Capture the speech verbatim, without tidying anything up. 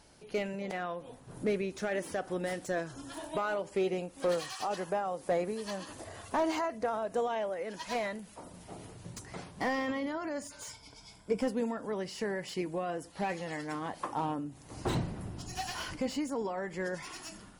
You can, you know, maybe try to supplement uh, bottle feeding for Audra Bell's babies. And I'd had uh, Delilah in a pen, and I noticed, because we weren't really sure if she was pregnant or not, um, because she's a larger